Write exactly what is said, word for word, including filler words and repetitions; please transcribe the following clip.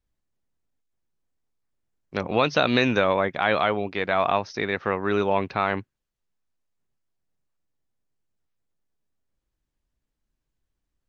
No, once I'm in though, like I I won't get out. I'll stay there for a really long time.